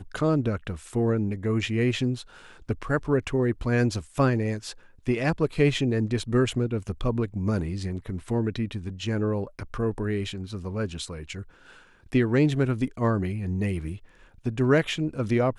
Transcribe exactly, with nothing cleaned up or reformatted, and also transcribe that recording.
conduct of foreign negotiations, the preparatory plans of finance, the application and disbursement of the public monies in conformity to the general appropriations of the legislature, the arrangement of the Army and Navy, the direction of the operations